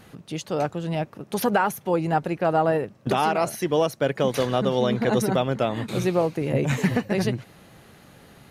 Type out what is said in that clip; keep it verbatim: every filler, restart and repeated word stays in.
Tiež to akože nejak... To sa dá spojiť napríklad, ale... Dá, si... raz si bola s Perkeltom na dovolenke, to si pamätám. To si bol ty, hej. Takže